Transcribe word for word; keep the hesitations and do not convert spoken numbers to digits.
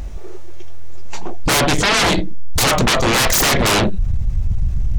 Now, before we talk about the next segment,